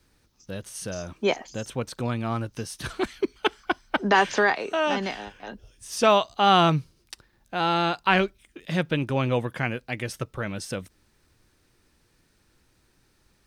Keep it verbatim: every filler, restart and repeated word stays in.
That's uh, yes. That's what's going on at this time. That's right. Uh, I know. So, um, uh, I have been going over kind of, I guess, the premise of